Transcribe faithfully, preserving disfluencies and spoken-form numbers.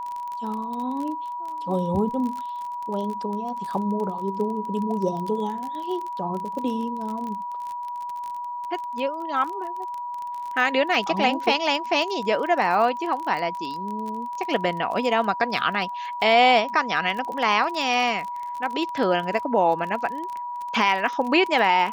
Trời ơi, trời ơi, nó quen tôi á thì không mua đồ cho tôi, phải đi mua vàng cho gái. Trời ơi, tôi có điên không? Thích dữ lắm á. Hai đứa này Ờ, chắc lén tôi phén lén phén gì dữ đó bà ơi, chứ không phải là chị chắc là bề nổi gì đâu mà con nhỏ này. Ê, con nhỏ này nó cũng láo nha. Nó biết thừa là người ta có bồ mà nó vẫn thà là nó không biết nha bà.